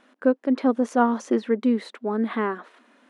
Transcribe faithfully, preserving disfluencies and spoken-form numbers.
Cook until the sauce is reduced one half.